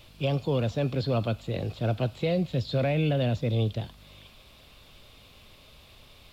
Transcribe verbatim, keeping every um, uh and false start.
E ancora, sempre sulla pazienza, la pazienza è sorella della serenità.